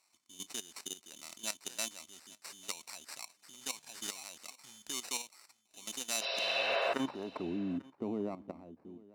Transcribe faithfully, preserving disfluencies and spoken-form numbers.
一个的缺点啊，那简单讲就是肌肉太少，肌肉太肌肉太少。就是说，我们现在的升学主义都会让小孩子